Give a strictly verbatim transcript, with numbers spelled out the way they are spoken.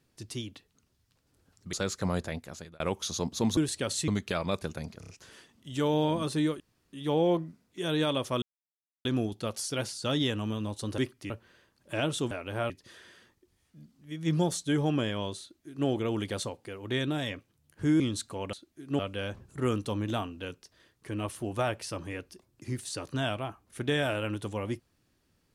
till tid. Sen ska man ju tänka sig där också som, som så, ska så mycket annat helt enkelt. Ja, alltså jag, jag är i alla fall emot att stressa genom något sånt här viktigt. Är så är det här. Vi, vi måste ju ha med oss några olika saker. Och det ena är hur synskadade runt om i landet kunna få verksamhet hyfsat nära. För det är en av våra viktiga